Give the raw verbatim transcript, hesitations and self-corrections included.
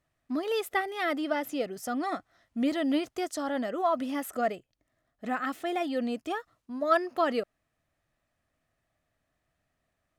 मैले स्थानीय आदिवासीहरूसँग मेरो नृत्य चरणहरू अभ्यास गरेँ र आफैलाई यो नृत्य मन पऱ्यो।